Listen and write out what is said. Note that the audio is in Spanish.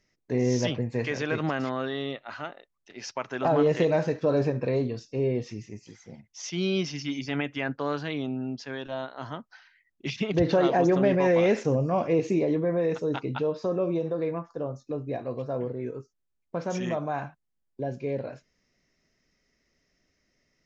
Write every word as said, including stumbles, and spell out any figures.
de la Sí, que es princesa, el que hermano de, ajá, es parte de los había Martell. escenas sexuales entre ellos. Eh, sí, sí, sí, sí. Sí, sí, sí, y se metían todos ahí en severa, ajá, y De hecho, hay, pasaba hay un justo mi meme de papá. eso, ¿no? Eh, sí, hay un meme de eso, es que yo solo viendo Game of Thrones, los diálogos aburridos. Pasa mi Sí, mamá, las guerras.